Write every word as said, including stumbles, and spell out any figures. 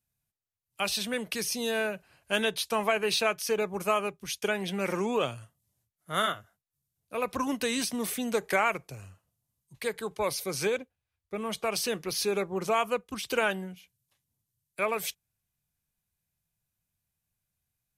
Achas mesmo que assim a Ana Tostão vai deixar de ser abordada por estranhos na rua? Ah, ela pergunta isso no fim da carta. O que é que eu posso fazer para não estar sempre a ser abordada por estranhos? Ela...